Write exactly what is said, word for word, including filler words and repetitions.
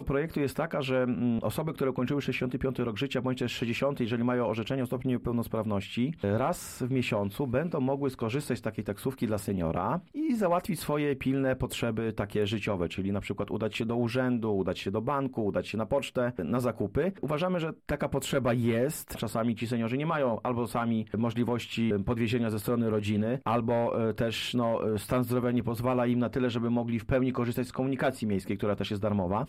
projektu jest taka, że osoby, które ukończyły sześćdziesiąty piąty rok życia, bądź też sześćdziesiąty, jeżeli mają orzeczenie o stopniu niepełnosprawności, raz w miesiącu będą mogły skorzystać z takiej taksówki dla seniora i załatwić swoje pilne potrzeby takie życiowe, czyli na przykład udać się do urzędu, udać się do banku, udać się na pocztę, na zakupy. Uważamy, że taka potrzeba jest. Czasami ci seniorzy nie mają albo sami możliwości podwiezienia ze strony rodziny, albo też no, stan zdrowia nie pozwala im na tyle, żeby mogli w pełni korzystać z komunikacji miejskiej, która też jest darmowa.